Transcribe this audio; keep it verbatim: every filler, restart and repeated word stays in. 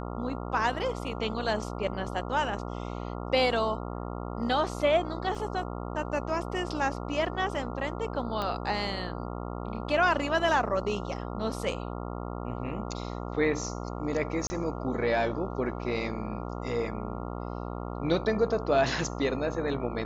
muy padre si tengo las piernas tatuadas, pero no sé, nunca se ta- tatuaste las piernas enfrente como eh, quiero arriba de la rodilla, no sé. Uh-huh. Pues mira que se me ocurre algo porque eh, no tengo tatuadas las piernas en el momento